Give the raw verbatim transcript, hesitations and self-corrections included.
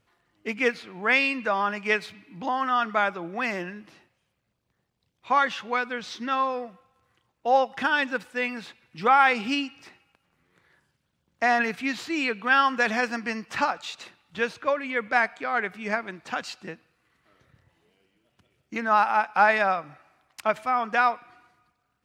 It gets rained on. It gets blown on by the wind. Harsh weather, snow, all kinds of things, dry heat. And if you see a ground that hasn't been touched, just go to your backyard if you haven't touched it. You know, I I, uh, I found out